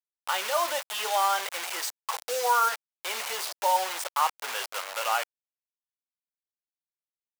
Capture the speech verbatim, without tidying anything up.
I know that Elon, in his core, in his bones optimism that I